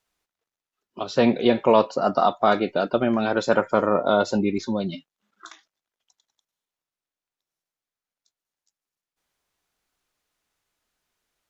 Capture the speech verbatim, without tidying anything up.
Oh, yang, yang cloud atau apa gitu, atau memang harus server eh, sendiri semuanya?